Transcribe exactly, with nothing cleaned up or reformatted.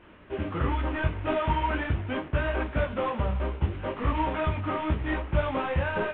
Крутятся улицы церковь дома, кругом крутится моя